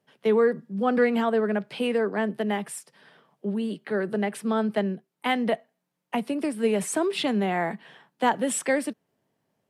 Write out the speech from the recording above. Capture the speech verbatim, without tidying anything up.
They were wondering how they were going to pay their rent the next week or the next month. And, and I think there's the assumption there that this scarcity